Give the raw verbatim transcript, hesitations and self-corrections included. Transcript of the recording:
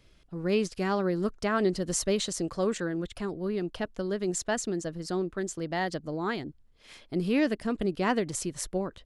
A raised gallery looked down into the spacious enclosure in which Count William kept the living specimens of his own princely badge of the lion. And here the company gathered to see the sport.